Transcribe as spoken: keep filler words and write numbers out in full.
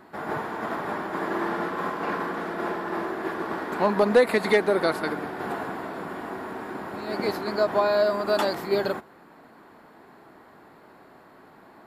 हम बंदे खिंच के इधर कर सकते स्लिंगा पाया एक्सीलेटर